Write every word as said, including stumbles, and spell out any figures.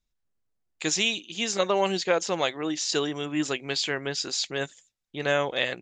Because he he's another one who's got some like really silly movies like Mister and Missus Smith, you know, and